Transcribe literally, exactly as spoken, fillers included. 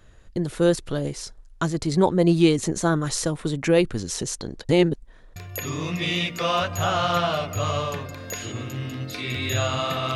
In the first place, as it is not many years since I myself was a draper's assistant. Him.